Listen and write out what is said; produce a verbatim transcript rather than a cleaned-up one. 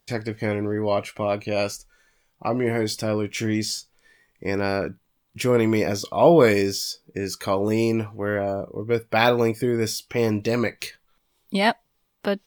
Detective Conan Rewatch Podcast. I'm your host, Tyler Treese, and uh, joining me, as always, is Colleen. We're uh, we're both battling through this pandemic. Yep, but